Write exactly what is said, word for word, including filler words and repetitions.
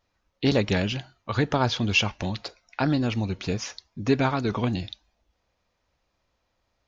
Élagage, réparation de charpentes, aménagement de pièces, débarras de grenier.